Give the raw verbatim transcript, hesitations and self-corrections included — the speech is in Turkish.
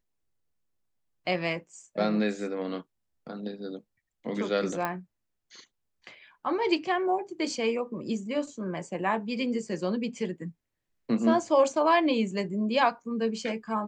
Evet, Ben de evet. izledim onu. Ben de izledim. O Çok güzeldi. güzel. Ama Rick and Morty'de şey yok mu? İzliyorsun mesela birinci sezonu bitirdin. Hı Sana hı. sorsalar ne izledin diye aklında bir şey kalmıyor.